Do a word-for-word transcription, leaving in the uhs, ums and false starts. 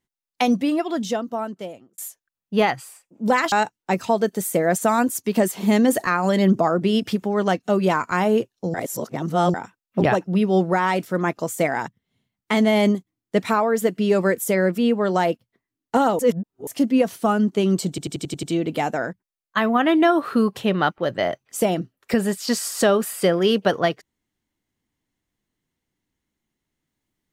and being able to jump on things. Yes. Last, uh, I called it the Saracens because him as Alan and Barbie, people were like, oh yeah, I yeah. like we will ride for Michael Cera. And then the powers that be over at CeraVe were like, oh, this could be a fun thing to do, to, to, to do together. I want to know who came up with it. Same. Because it's just so silly, but like